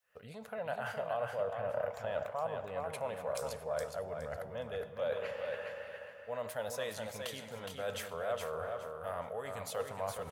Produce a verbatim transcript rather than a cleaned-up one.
You can put an autoflower plant probably under twenty-four hours of light. I wouldn't recommend it, but what I'm trying to say is you can keep them in veg forever, um, or you can start them off in